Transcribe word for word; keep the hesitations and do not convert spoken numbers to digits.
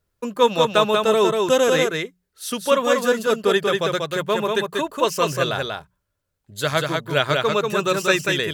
ଙ୍କ ମତାମତର ଉତ୍ତରରେ ସୁପରଭାଇଜରଙ୍କ ତ୍ୱରିତ ପଦକ୍ଷେପ ମୋତେ ଖୁବ୍ ପସନ୍ଦ ହେଲା, ଯାହାକୁ ଗ୍ରାହକ ମଧ୍ୟ ଦର୍ଶାଇଥିଲେ।